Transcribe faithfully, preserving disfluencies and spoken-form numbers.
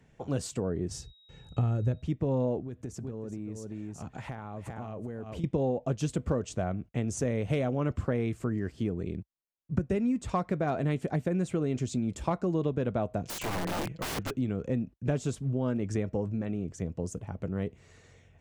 countless stories uh, that people with disabilities, with disabilities uh, have, have uh, where uh, people uh, just approach them and say, hey, I want to pray for your healing. But then you talk about, and I, I find this really interesting, you talk a little bit about that story, or, you know, and that's just one example of many examples that happen, right?